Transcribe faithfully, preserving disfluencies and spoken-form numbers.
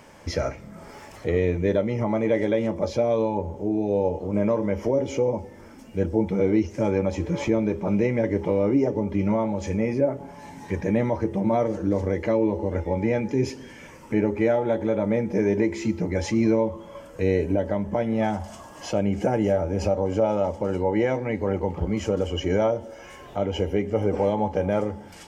Eh, de la misma manera que el año pasado hubo un enorme esfuerzo desde el punto de vista de una situación de pandemia que todavía continuamos en ella, que tenemos que tomar los recaudos correspondientes, pero que habla claramente del éxito que ha sido eh, la campaña sanitaria desarrollada por el gobierno y con el compromiso de la sociedad a los efectos de podamos tener